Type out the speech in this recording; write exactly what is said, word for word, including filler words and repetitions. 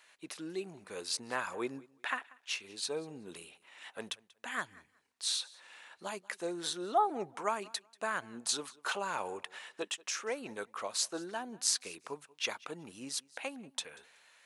It lingers now in patches only, and bands, like those long bright bands of cloud that train across the landscape of Japanese painters.